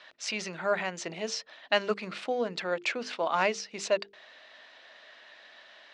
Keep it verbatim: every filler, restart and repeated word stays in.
Seizing her hands in his, and looking full into her truthful eyes, he said,